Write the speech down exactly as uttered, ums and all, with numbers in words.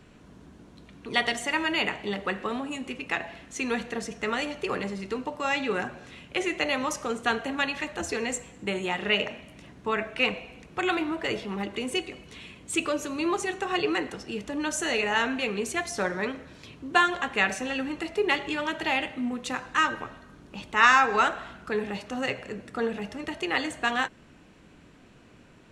La tercera manera en la cual podemos identificar si nuestro sistema digestivo necesita un poco de ayuda es si tenemos constantes manifestaciones de diarrea. ¿Por qué? Por lo mismo que dijimos al principio. Si consumimos ciertos alimentos y estos no se degradan bien ni se absorben, van a quedarse en la luja intestinal y van a traer mucha agua. Esta agua con los restos, de, con los restos intestinales van a